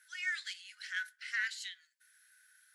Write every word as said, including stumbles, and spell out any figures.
Clearly you have passion.